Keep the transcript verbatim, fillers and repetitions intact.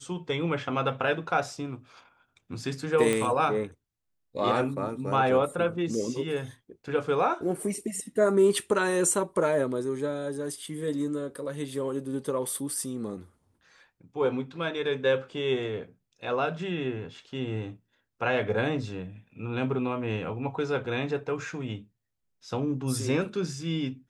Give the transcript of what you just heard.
Sul tem uma chamada Praia do Cassino. Não sei se tu já ouviu Tem, falar. tem. E é a Claro, claro, claro, já maior fui. Não, não, travessia. Tu já foi lá? não fui especificamente pra essa praia, mas eu já, já estive ali naquela região ali do litoral sul, sim, mano. Pô, é muito maneira a ideia, porque é lá de, acho que, Praia Grande, não lembro o nome, alguma coisa grande até o Chuí. São Sim. duzentos e